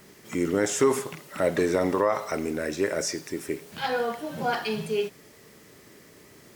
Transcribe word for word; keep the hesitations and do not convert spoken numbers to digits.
urbain, sauf à des endroits aménagés à cet effet. Alors pourquoi interdire